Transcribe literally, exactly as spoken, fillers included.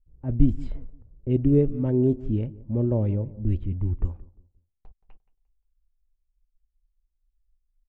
abich e dwe mang'ichie moloyo dweche duto.